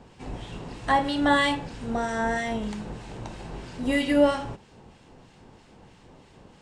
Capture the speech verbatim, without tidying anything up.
I mean mine, mine. You, your.